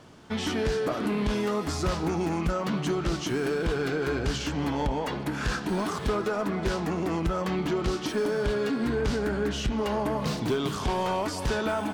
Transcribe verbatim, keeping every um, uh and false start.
بند میاد زبونم جلو چشمات، وقت دادم گمونم جلو چشمات. دل خواست دلم